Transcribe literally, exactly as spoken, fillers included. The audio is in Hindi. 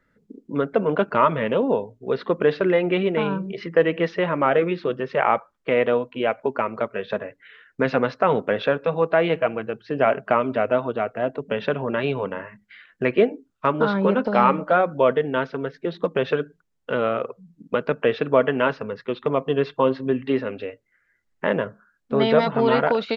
मतलब उनका काम है ना, वो वो इसको प्रेशर लेंगे ही नहीं। हाँ। इसी तरीके से हमारे भी सोच, जैसे आप कह रहे हो कि आपको काम का प्रेशर है, मैं समझता हूँ प्रेशर तो होता ही है काम का, जब से जा, काम ज्यादा हो जाता है तो प्रेशर होना ही होना है। लेकिन हम हाँ, उसको ये ना तो है। काम का बर्डन ना समझ के उसको प्रेशर, मतलब प्रेशर बर्डन ना समझ के उसको हम अपनी रिस्पॉन्सिबिलिटी समझे, है ना। तो नहीं, जब मैं पूरी हमारा, कोशिश